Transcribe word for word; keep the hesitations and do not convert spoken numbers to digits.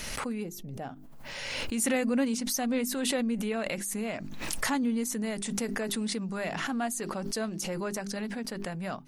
포위했습니다. 이스라엘군은 이십삼일 소셜미디어 X에 칸 유니스 내 주택가 중심부의 하마스 거점 제거 작전을 펼쳤다며